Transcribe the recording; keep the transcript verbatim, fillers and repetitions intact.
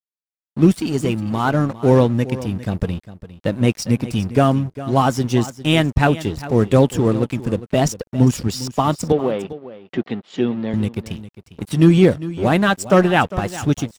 Lucy is a modern oral nicotine company that makes nicotine gum, lozenges, and pouches for adults who are looking for the best, most responsible way to consume their nicotine. It's a new year. Why not start it out by switching